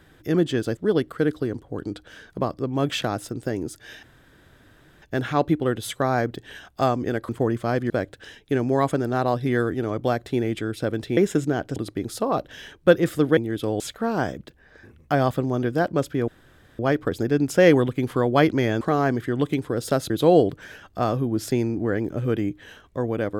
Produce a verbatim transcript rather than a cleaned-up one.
Images are really critically important about the mugshots and things, and how people are described um, in a forty-five year effect. You know, more often than not, I'll hear, you know, a black teenager, seventeen, race is not as being sought. But if the ten years old described, I often wonder, that must be a white person. They didn't say we're looking for a white man crime if you're looking for a suspect years old uh, who was seen wearing a hoodie or whatever.